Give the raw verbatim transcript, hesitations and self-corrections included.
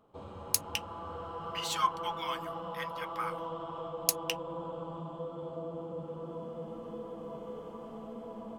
Bishop Ogonyo en japao.